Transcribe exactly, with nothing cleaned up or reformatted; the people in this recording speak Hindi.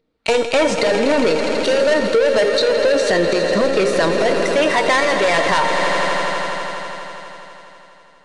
एन एस डब्ल्यू में केवल दो बच्चों को संदिग्धों के संपर्क से हटाया गया था।